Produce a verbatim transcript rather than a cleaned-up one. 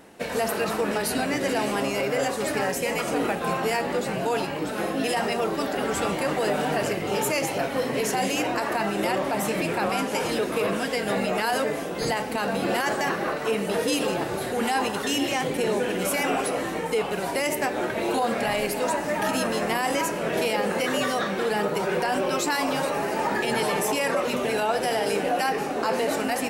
Las transformaciones de la humanidad y de la sociedad se han hecho a partir de actos simbólicos y la mejor contribución que podemos hacer es esta, es salir a caminar pacíficamente en lo que hemos denominado la caminata en vigilia, una vigilia que ofrecemos de protesta contra estos criminales que han tenido durante tantos años en el encierro y privados de la libertad a personas